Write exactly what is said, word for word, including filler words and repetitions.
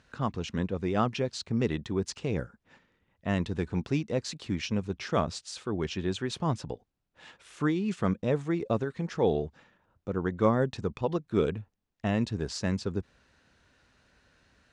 accomplishment of the objects committed to its care, and to the complete execution of the trusts for which it is responsible, free from every other control but a regard to the public good and to the sense of the